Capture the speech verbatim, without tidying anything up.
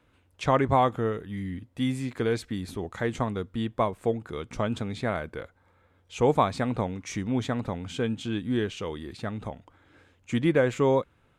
Charlie Parker 与 Dizzy Gillespie 所开创的 Bebop 风格传承下来的，手法相同，曲目相同，甚至乐手也相同。举例来说